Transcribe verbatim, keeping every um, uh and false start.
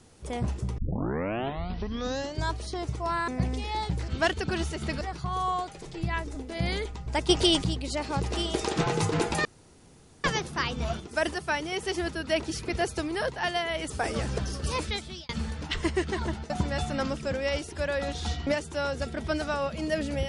Na przykład takie... Warto korzystać z tego. Grzechotki jakby. Takie kijki, grzechotki. Nawet fajne. Bardzo fajnie. Jesteśmy tu do jakichś piętnaście minut, ale jest fajnie. Jeszcze żyjemy. To, co miasto nam oferuje i skoro już miasto zaproponowało inne brzmienie,